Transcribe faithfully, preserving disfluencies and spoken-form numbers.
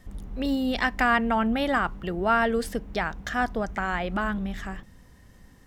มีอาการนอนไม่หลับหรือว่ารู้สึกอยากฆ่าตัวตายบ้างไหมคะ